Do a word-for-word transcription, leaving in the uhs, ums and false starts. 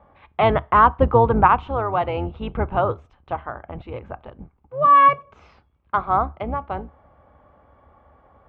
And at the Golden Bachelor wedding, he proposed to her, and she accepted. What? Uh-huh. Isn't that fun?